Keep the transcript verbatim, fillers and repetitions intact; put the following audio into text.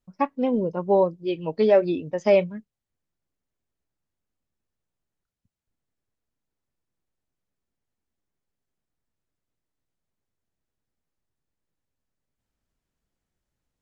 Khách nếu người ta vô vì một cái giao diện người ta xem á.